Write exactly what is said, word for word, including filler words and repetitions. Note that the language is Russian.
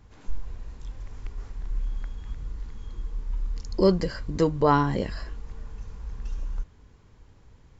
отдых в дубаях